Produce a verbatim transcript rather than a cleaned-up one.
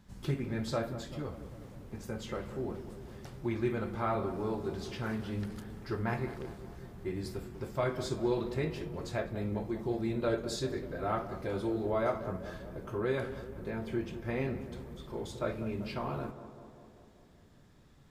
keeping them safe and secure. It's that straightforward. We live in a part of the world that is changing dramatically. It is the, the focus of world attention, what's happening in what we call the Indo-Pacific, that arc that goes all the way up from Korea down through Japan, of course taking in China.